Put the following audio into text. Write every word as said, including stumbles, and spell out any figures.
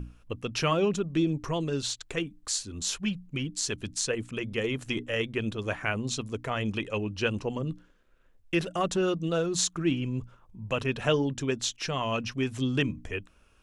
But the child had been promised cakes and sweetmeats if it safely gave the egg into the hands of the kindly old gentleman. It uttered no scream, but it held to its charge with limpet.